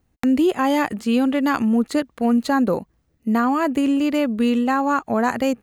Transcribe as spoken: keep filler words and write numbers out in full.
ᱜᱟᱱᱫᱷᱤ ᱟᱭᱟᱜ ᱡᱤᱭᱚᱱ ᱨᱮᱱᱟᱜ ᱢᱩᱪᱟᱹᱫ ᱯᱳᱱ ᱪᱟᱸᱫᱳ ᱱᱟᱣᱟ ᱫᱤᱞᱞᱤ ᱨᱮ ᱵᱤᱲᱞᱟᱣᱟᱜ ᱚᱲᱟᱜ ᱨᱮᱭ